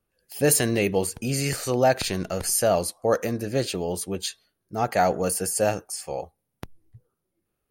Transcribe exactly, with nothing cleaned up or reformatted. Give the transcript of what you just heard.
This enables easy selection of cells or individuals which knockout was successful.